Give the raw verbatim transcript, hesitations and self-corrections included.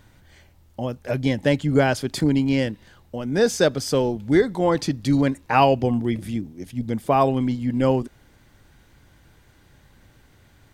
On, again, thank you guys for tuning in. On this episode, we're going to do an album review. If you've been following me, you know